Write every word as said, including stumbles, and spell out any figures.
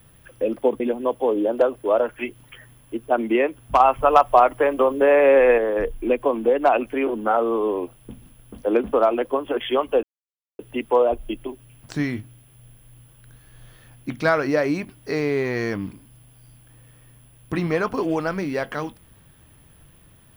el porque ellos no podían de actuar así. Y también pasa la parte en donde le condena al Tribunal Electoral de Concepción de este tipo de actitud. Sí. Y claro, y ahí eh, primero pues hubo una medida cautelar